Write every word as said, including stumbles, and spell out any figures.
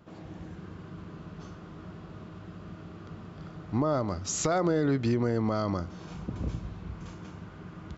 мама самая любимая мама